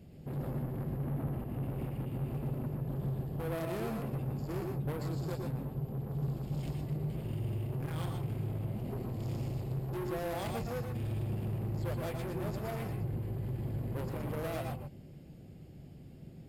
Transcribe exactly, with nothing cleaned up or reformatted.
Pull that in. See, horse is sitting. Now, these are opposite. So if I get this way, it's going to go out.